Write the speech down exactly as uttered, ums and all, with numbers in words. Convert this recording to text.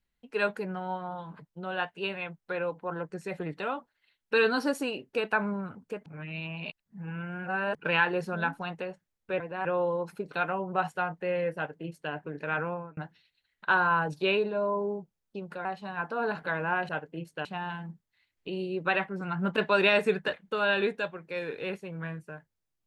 creo que no, no la tiene, pero por lo que se filtró. Pero no sé si qué tan, qué tan eh, mm, reales son las fuentes, pero filtraron bastantes artistas, filtraron a J-Lo, Kim Kardashian, a todas las Kardashian, artistas, y varias personas. No te podría decir t- toda la lista porque es inmensa.